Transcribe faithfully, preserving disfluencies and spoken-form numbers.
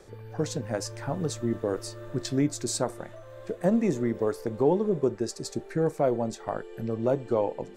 a person has countless rebirths, which leads to suffering. To end these rebirths, the goal of a Buddhist is to purify one's heart and to let go of